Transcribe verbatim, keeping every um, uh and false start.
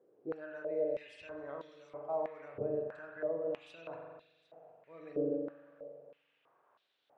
من الذين يستمعون القول فيتبعون أحسنه، ومن